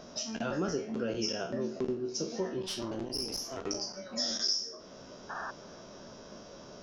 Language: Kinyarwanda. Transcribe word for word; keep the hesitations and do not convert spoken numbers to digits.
abamaze kurahira ni ukubibutsa ko inshingano ari ibisanzwe